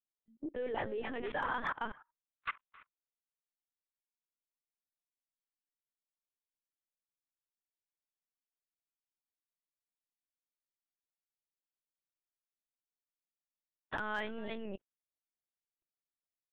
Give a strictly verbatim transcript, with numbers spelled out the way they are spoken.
Tôi lại bị hơi sợ hả? Ờ,